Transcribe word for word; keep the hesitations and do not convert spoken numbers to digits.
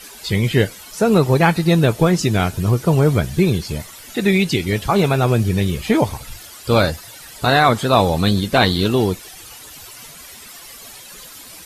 形势，三个国家之间的关系呢可能会更为稳定一些，这对于解决朝鲜半岛问题呢也是有好处。对，大家要知道我们一带一路